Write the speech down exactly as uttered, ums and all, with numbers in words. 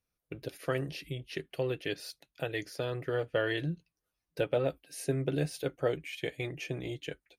With the French Egyptologist Alexandre Varille developed a symbolist approach to ancient Egypt.